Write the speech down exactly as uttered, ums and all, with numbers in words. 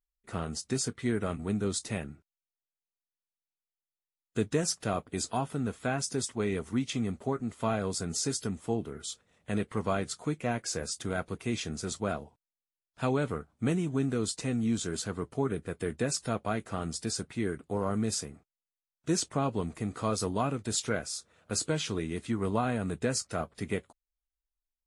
icons disappeared on Windows ten. The desktop is often the fastest way of reaching important files and system folders, and it provides quick access to applications as well. However, many Windows ten users have reported that their desktop icons disappeared or are missing. This problem can cause a lot of distress, especially if you rely on the desktop to get